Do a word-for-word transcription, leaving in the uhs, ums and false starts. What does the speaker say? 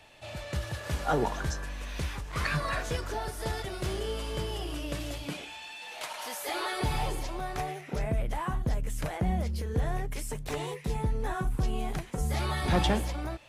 A lot. Hi, Chat.